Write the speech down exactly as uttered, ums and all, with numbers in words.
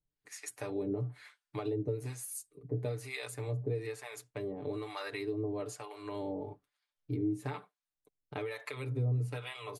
que sí está bueno. Vale, entonces, ¿qué tal si hacemos tres días en España? Uno Madrid, uno Barça, uno Ibiza. Habría que ver de dónde salen los